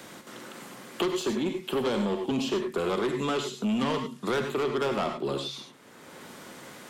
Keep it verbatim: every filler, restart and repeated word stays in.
Tot seguit trobem el concepte de ritmes no retrogradables.